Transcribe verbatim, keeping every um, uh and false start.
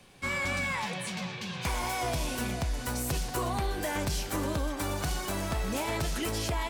Эй, секундочку, не выключай